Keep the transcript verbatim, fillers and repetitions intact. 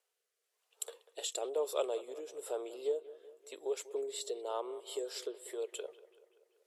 Er stammt aus einer jüdischen Familie, die ursprünglich den Namen Hirschl führte.